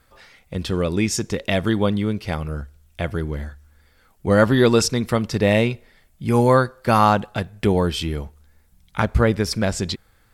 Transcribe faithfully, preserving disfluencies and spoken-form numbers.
and to release it to everyone you encounter everywhere. Wherever you're listening from today, your God adores you. I pray this message